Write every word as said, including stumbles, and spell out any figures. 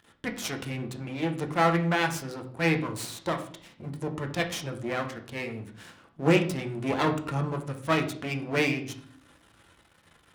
Picture came to me of the crowding masses of Quabos stuffed into the protection of the outer cave, waiting the outcome of the fight being waged